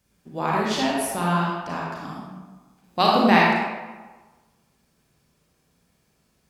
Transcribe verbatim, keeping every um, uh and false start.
watershed spa dot com. Welcome back.